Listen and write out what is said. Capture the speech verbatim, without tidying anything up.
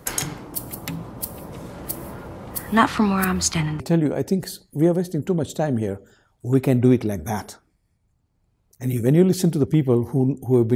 Not from where I'm standing. I tell you, I think we are wasting too much time here. We can do it like that. And when you listen to the people who, who have been